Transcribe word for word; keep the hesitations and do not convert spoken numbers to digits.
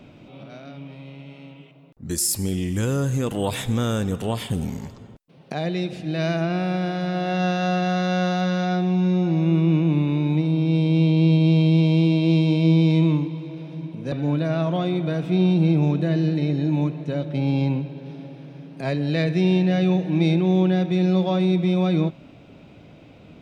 بسم الله الرحمن الرحيم. ألف لام ميم ذلك لا ريب فيه هدى للمتقين الذين يؤمنون بالغيب ويقيمون